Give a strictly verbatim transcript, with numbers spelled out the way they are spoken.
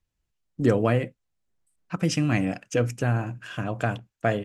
เดี๋ยวไว้ถ้าไปเชียงใหม่อ่ะจะจะหาโอกาสไป